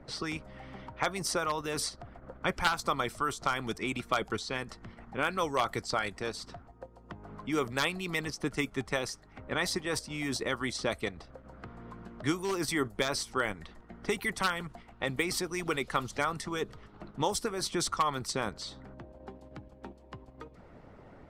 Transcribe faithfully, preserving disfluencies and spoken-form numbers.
Honestly, having said all this, I passed on my first time with eighty-five percent, and I'm no rocket scientist. You have ninety minutes to take the test, and I suggest you use every second. Google is your best friend. Take your time, and basically when it comes down to it, most of it's just common sense.